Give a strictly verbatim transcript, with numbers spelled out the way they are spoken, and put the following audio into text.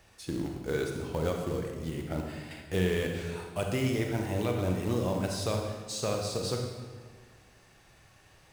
øh, sådan højrefløj i Japan. Øh, og det i Japan handler blandt andet om, at så, så, så, så